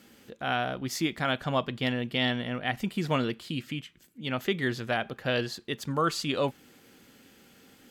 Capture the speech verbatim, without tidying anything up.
Uh, we see it kind of come up again and again, and I think he's one of the key feature, you know, figures of that, because it's mercy over